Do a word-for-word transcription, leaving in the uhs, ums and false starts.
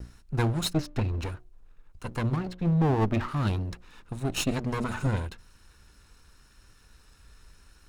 There was this danger, that there might be more behind of which she had never heard.